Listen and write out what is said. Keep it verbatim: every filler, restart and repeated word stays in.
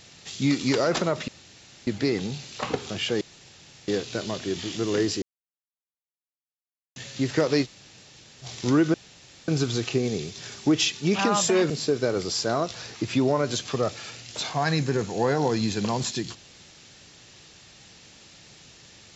you, you open up your bin. I'll show you. Yeah, that might be a little easier. You've got these ribbons of zucchini, which you can oh, serve and serve that as a salad. If you want to just put a tiny bit of oil or use a non-stick